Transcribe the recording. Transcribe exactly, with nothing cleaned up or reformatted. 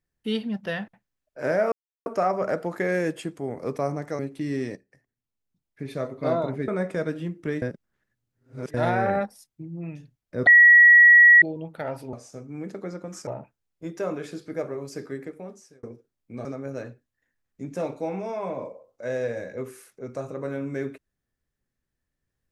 Firme até. É, eu tava, é porque, tipo, eu tava naquela que fechava com a Ah, prefeitura, né, que era de emprego. ah, sim. Eu Ou no caso lá. Nossa, muita coisa aconteceu. Tá. Então, deixa eu explicar pra você o que que aconteceu, na, na verdade. Então, como é, eu, eu tava trabalhando meio